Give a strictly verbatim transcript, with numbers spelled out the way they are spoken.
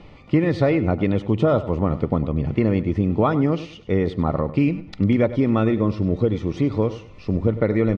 ¿Quién es Said? ¿A quién escuchas? Pues bueno, te cuento, mira, tiene veinticinco años, es marroquí, vive aquí en Madrid con su mujer y sus hijos. Su mujer perdió el